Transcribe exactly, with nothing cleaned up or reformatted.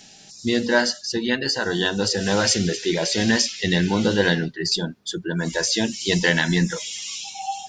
Mientras, seguían desarrollándose nuevas investigaciones en el mundo de la nutrición, suplementación y entrenamiento.